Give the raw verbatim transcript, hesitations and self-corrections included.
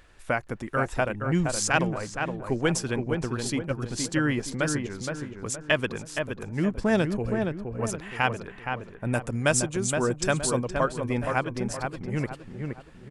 The fact that the Earth had a new satellite, coincident with the receipt of the mysterious messages, was evidence that the new planetoid was inhabited, and that the messages were attempts on the part of the inhabitants to communicate.